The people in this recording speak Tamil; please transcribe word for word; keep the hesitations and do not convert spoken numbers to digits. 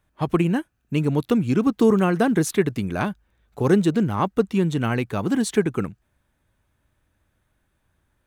அப்படின்னா நீங்க மொத்தம் இருபத்தொரு நாள் தான் ரெஸ்ட் எடுத்தீங்களா? குறஞ்சது நாப்பத்தி அஞ்சு நாளைக்காவது ரெஸ்ட் எடுக்கணும்.